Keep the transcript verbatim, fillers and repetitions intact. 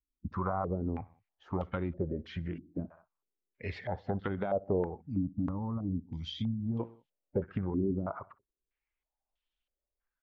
titulavano sulla parete del Civetta, e ha sempre dato una parola, un consiglio per chi voleva